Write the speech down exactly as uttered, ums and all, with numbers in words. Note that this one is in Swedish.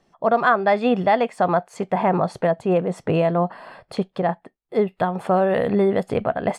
Och de andra gillar liksom att sitta hemma och spela tv-spel och tycker att utanför livet är bara läskigt.